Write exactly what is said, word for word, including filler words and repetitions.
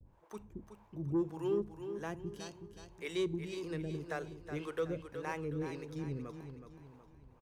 puccu goobu roobu laatiki e leydi ndi ina nami tal min ko doga nange ni ina kiimin makko